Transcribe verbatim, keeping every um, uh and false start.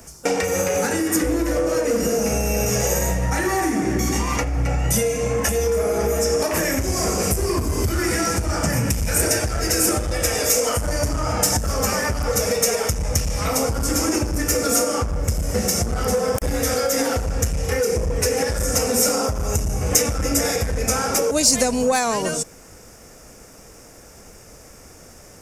Wish them well.